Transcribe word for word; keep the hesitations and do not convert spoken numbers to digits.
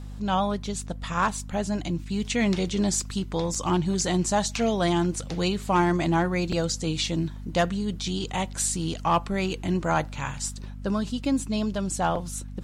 acknowledges the past, present, and future Indigenous peoples on whose ancestral lands Wave Farm and our radio station, W G X C, operate and broadcast. The Mohicans named themselves the